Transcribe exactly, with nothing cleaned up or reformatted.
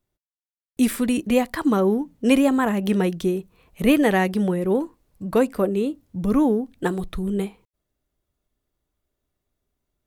Iburi rĩa Kamau nĩ rĩa marangi maingĩ, rĩna rangi mwerũ, ngoikoni, buluu na mũtune.